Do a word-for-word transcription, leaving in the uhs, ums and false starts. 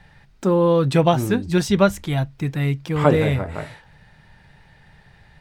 と女バス、うん、女子バスケやってた影響で、はいはいはいはい、